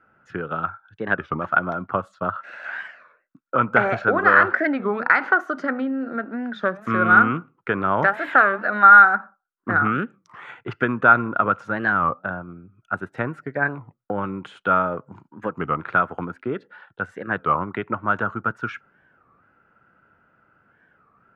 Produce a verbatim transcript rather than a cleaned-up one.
Hörer. Den hatte ich schon auf einmal im Postfach. Und dachte äh, schon ohne so, Ankündigung, einfach so Termin mit einem Geschäftsführer. Mhm, genau. Das ist halt immer, ja. Mhm. Ich bin dann aber zu seiner ähm, Assistenz gegangen und da wurde mir dann klar, worum es geht. Dass es eben halt darum geht, nochmal darüber zu sprechen.